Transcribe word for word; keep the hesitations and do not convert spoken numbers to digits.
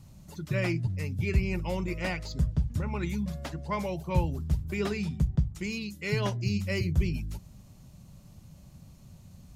today and get in on the action. Remember to use the promo code BELIEVE, B L E A V.